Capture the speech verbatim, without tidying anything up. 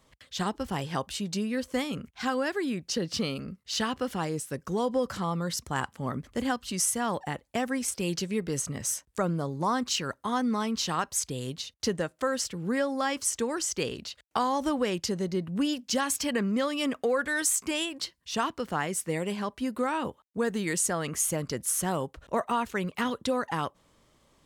Shopify helps you do your thing, however you cha-ching. Shopify is the global commerce platform that helps you sell at every stage of your business. From the launch your online shop stage to the first real-life store stage, all the way to the did we just hit a million orders stage. Shopify's there to help you grow. Whether you're selling scented soap or offering outdoor out